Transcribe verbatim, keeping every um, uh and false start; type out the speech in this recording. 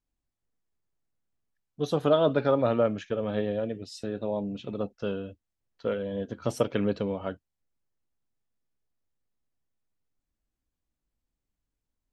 بص، هو في الأغلب ده كلامها، لا مش كلامها هي يعني، بس هي طبعا مش قادرة ت... ت... يعني تكسر كلمتهم أو حاجة.